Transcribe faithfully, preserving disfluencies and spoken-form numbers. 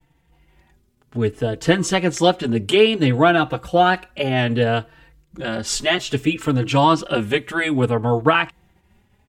With uh, ten seconds left in the game, they run out the clock and uh, uh, snatch defeat from the jaws of victory with a miraculous